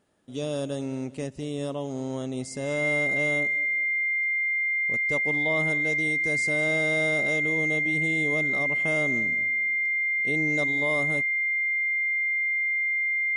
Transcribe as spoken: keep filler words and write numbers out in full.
رجالا كثيرا ونساء واتقوا الله الذي تساءلون به والأرحام إن الله